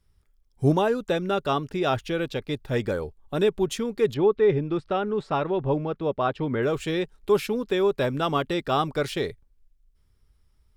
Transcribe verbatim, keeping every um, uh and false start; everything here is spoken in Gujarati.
હુમાયુ તેમના કામથી આશ્ચર્યચકિત થઈ ગયો અને પૂછ્યું કે જો તે હિન્દુસ્તાનનું સાર્વભૌમત્વ પાછું મેળવશે તો શું તેઓ તેમના માટે કામ કરશે.